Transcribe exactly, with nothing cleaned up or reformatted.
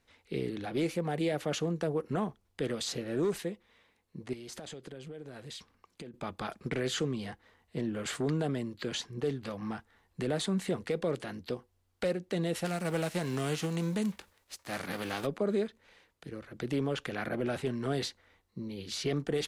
eh, la Virgen María fue asunta... No, pero se deduce de estas otras verdades que el Papa resumía en los fundamentos del dogma de la Asunción, que por tanto pertenece a la revelación, no es un invento, está revelado por Dios, pero repetimos que la revelación no es ni siempre